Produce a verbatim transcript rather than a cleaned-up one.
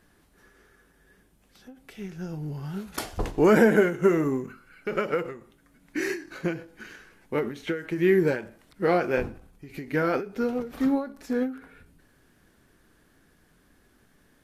It's okay, little one. Whoa! Won't be stroking you then. Right then, you can go out the door if you want to.